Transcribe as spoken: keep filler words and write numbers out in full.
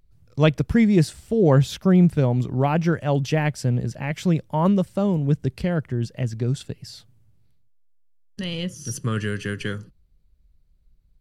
Like the previous four Scream films, Roger L. Jackson is actually on the phone with the characters as Ghostface. Nice. That's Mojo Jojo.